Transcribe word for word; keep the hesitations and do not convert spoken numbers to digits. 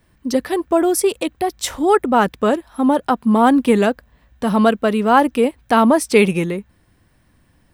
जखन पड़ोसी एकटा छोट बात पर हमर अपमान केलक तऽ हमर परिवारकेँ तामस चढ़ि गेलै।